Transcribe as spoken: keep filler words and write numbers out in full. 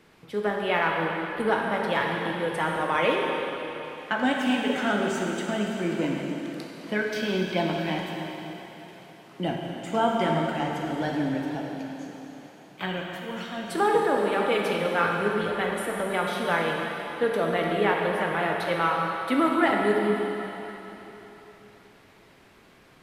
ကျိုးပန်းခဲ့ရတာကိုသူကအမှတ်တရအနေနဲ့ပြောကြားသွားပါတယ်။ At my came to Congress there were twenty-three women, thirteen Democrats, no, twelve Democrats and eleven Republicans. Out of four hundred ကျမတို့တော့ရောက်တဲ့အချိန်တော့ကအမျိုးသမီးအမှတ်၂၃ယောက်ရှိပါတယ်။လွှတ်တော်မဲ့၄၃၅ယောက်ထဲမှာဒီမိုကရက်အမျိုးသမီး